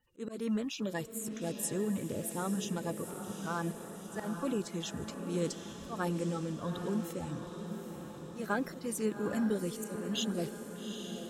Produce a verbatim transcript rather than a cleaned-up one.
über die Menschenrechtssituation in der Islamischen Republik Iran seien politisch motiviert, voreingenommen und unfair. Iran kritisiert U N-Bericht zur Menschenrechts